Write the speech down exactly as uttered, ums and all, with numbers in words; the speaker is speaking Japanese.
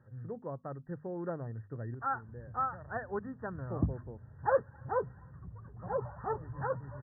すごく当たる手相占いの人がいるっていうんで、あ、あ、え、おじいちゃんのよ。そうそうそう。